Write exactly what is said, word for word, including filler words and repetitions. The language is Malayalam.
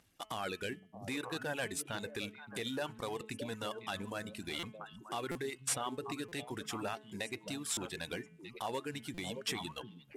ആളുകൾ ദീർഘകാലാടിസ്ഥാനത്തിൽ എല്ലാം പ്രവർത്തിക്കുമെന്ന് അനുമാനിക്കുകയും അവരുടെ സാമ്പത്തികത്തെക്കുറിച്ചുള്ള നെഗറ്റീവ് സൂചനകൾ അവഗണിക്കുകയും ചെയ്യുന്നു.